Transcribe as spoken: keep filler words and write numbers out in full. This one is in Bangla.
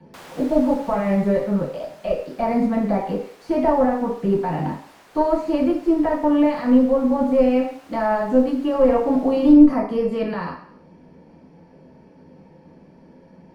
উপভোগ করার অ্যারেঞ্জমেন্টটাকে, সেটা ওরা করতেই পারে না। তো সেদিক চিন্তা করলে আমি বলবো যে যদি কেউ এরকম উইলিং থাকে যে না